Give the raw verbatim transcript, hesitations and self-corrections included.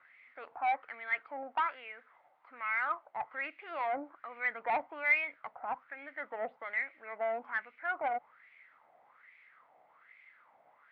State Park, and we'd like to invite you tomorrow at three p m over in the grassy area across from the Visitor Center. We are going to have a program